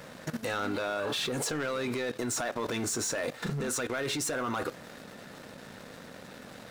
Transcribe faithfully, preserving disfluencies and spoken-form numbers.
And uh, she had some really good, insightful things to say. Mm-hmm. It's like right as she said them, I'm like,